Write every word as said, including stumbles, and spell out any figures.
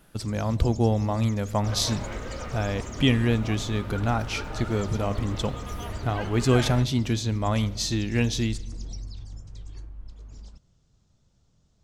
怎么样透过盲饮的方式来辨认就是 Grenache 这个葡萄品种。那我一直会相信，就是盲饮是认识一